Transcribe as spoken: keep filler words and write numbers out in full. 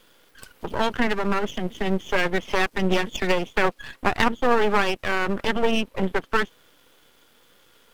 all kind of emotion since uh, this happened yesterday. So uh, absolutely right. Um, Italy is the first